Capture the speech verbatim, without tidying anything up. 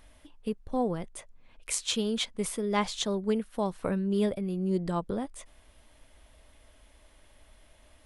A poet exchanged the celestial windfall for a meal and a new doublet?